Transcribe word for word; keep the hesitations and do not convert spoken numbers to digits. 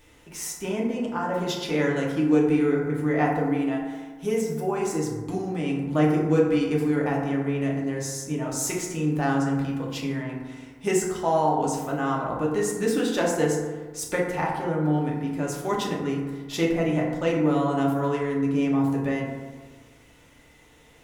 Like standing out of his chair like he would be if we were at the arena. His voice is booming like it would be if we were at the arena and there's, you know, sixteen thousand people cheering. His call was phenomenal. But this this was just this spectacular moment because fortunately Shea Petty had played well enough earlier in the game off the bench